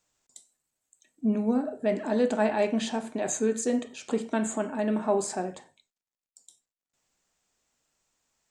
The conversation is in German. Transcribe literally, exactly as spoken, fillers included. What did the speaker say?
Nur wenn alle drei Eigenschaften erfüllt sind, spricht man von einem Haushalt.